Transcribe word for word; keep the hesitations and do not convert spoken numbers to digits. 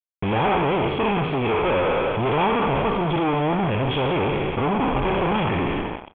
நாம எக்ஸ்பெரிமெண்ட் செய்யறப்ப ஏதாவது தப்பு செஞ்சிருவோம்னு நினைச்சாலே ரொம்ப பதட்டமா இருக்கு.